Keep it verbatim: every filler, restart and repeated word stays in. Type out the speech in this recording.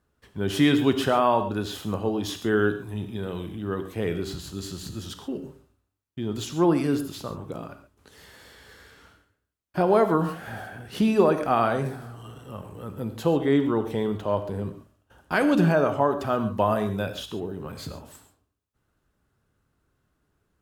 You know, she is with child, but it's from the Holy Spirit. You know, you're okay. This is this is this is cool. You know, this really is the Son of God. However, he, like I, uh, until Gabriel came and talked to him, I would have had a hard time buying that story myself.